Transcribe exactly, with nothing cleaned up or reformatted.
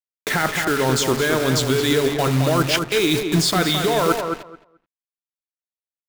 captured on surveillance video on March eighth inside a yard